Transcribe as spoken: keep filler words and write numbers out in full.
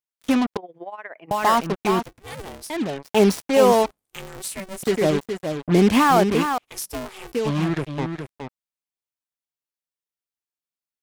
chemical water and fossil fuels, and still this is a, this is a mentality still beautiful.